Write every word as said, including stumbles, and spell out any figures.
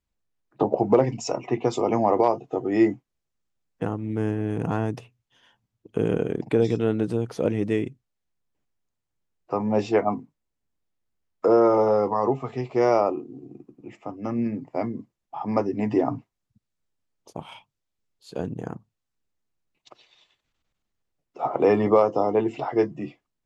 طب خد بالك انت سألت كده سؤالين ورا بعض، طب ايه؟ يا عم عادي. آه، كده كده انا اديتك سؤال هدية. طب ماشي يا عم. آه معروفة كده كده. الفنان فاهم، محمد هنيدي يا عم. صح. اسألني يا عم. تعالى لي بقى، تعالى لي في الحاجات دي.